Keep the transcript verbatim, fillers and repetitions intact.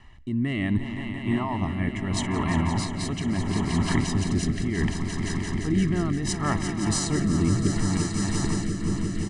In man, in all the higher terrestrial animals, such a method of increase has disappeared. But even on this Earth, it is certainly the primitive method.